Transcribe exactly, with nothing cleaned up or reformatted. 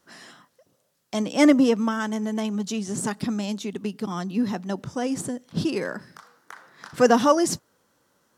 An enemy of mine, in the name of Jesus, I command you to be gone. You have no place here. For the Holy Spirit